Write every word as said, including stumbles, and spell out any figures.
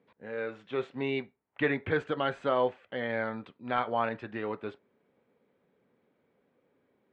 It's just me getting pissed at myself and not wanting to deal with this